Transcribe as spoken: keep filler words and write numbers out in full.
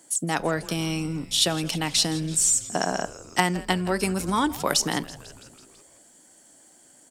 networking, showing connections, uh, and, and working with law enforcement.